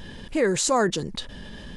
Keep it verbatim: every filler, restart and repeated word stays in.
Here, Sergeant.